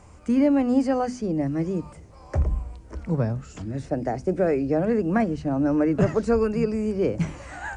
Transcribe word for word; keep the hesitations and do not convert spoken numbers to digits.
Tira'm anís a la cina, marit. Ho veus? Home, és fantàstic, però jo no li dic mai això al meu marit, però potser algun dia li diré.